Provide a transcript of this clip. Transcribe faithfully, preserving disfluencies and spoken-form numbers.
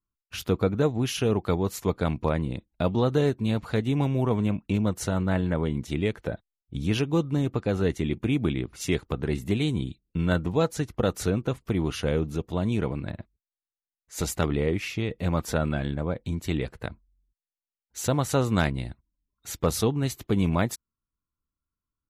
что когда высшее руководство компании обладает необходимым уровнем эмоционального интеллекта, ежегодные показатели прибыли всех подразделений на двадцать процентов превышают запланированное. Составляющие эмоционального интеллекта. Самосознание. Способность понимать